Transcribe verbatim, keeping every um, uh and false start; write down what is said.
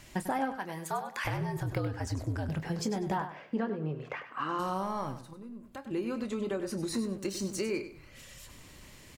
쌓여가면서 다양한 성격을 가진 공간으로 변신한다, 이런 의미입니다. 아, 저는 딱 레이어드 존이라 그래서 무슨 뜻인지